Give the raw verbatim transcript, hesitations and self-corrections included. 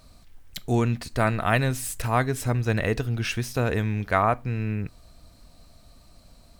Und dann eines Tages haben seine älteren Geschwister im Garten